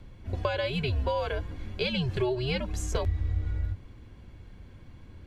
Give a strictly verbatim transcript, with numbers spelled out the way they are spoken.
Para ir embora, ele entrou em erupção.